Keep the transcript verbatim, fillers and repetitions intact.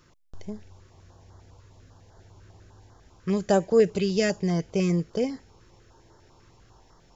Да? Ну, такое приятное ТНТ.